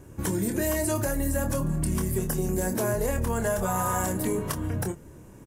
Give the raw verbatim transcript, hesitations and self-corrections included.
Kulibenzo kaniza pokutive tinga kale pona bantu.